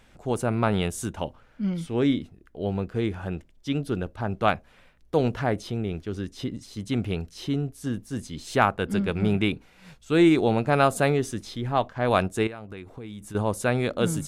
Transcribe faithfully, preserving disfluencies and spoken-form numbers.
扩散蔓延势头，嗯，所以我们可以很精准的判断，动态清零就是习近平亲自自己下的这个命令。嗯，所以我们看到三月十七号开完这样的会议之后，三月二十